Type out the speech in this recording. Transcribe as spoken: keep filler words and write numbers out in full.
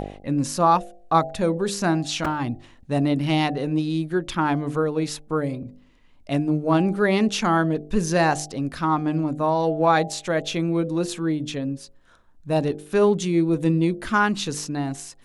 in the soft October sunshine than it had in the eager time of early spring. And the one grand charm it possessed in common with all wide-stretching woodless regions, that it filled you with a new consciousness